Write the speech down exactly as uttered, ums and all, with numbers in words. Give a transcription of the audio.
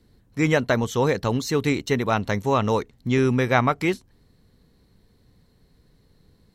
ghi nhận tại một số hệ thống siêu thị trên địa bàn thành phố Hà Nội như Mega Market.